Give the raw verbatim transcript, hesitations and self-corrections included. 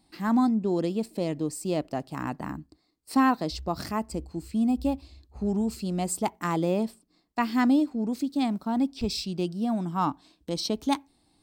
همان دوره فردوسی ابداع کردن. فرقش با خط کوفی اینه که حروفی مثل الف و همه حروفی که امکان کشیدگی اونها به شکل